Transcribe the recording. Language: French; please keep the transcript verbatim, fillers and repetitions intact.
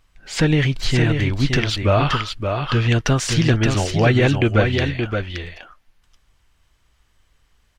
Saléritière des Wittelsbach devient ainsi la maison royale de Bavière.